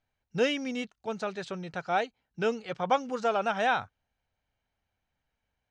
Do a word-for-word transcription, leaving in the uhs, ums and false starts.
नै मिनिट कनसाल्टेसननि थाखाय नों एफाबां बुरजा लानो हाया!